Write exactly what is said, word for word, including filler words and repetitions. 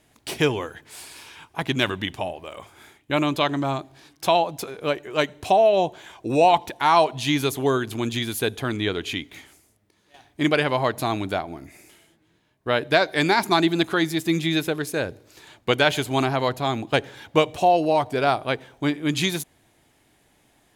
Killer. I could never be Paul, though. Y'all know what I'm talking about? Tall, t- like, like Paul walked out Jesus' words when Jesus said, turn the other cheek. Anybody have a hard time with that one? Right? That, and that's not even the craziest thing Jesus ever said. But that's just one I have a hard time with. Like, but Paul walked it out. Like when, when Jesus